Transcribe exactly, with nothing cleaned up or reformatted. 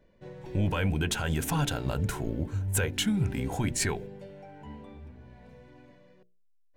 五百亩的产业发展蓝图在这里绘就。